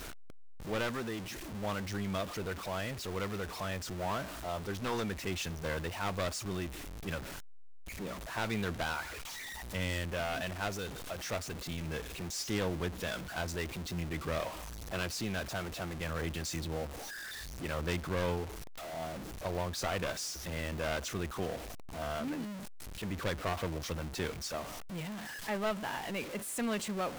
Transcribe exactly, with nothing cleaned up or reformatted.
whatever they dr- want to dream up for their clients or whatever their clients want. Um, there's no limitations there. They have us really, you know, you know, having their back, and uh, and has a, a trusted team that can scale with them as they continue to grow. And I've seen that time and time again. Our agencies will, you know, they grow uh, alongside us, and uh, it's really cool. Um, mm. and can be quite profitable for them too. So yeah, I love that, and it, it's similar to what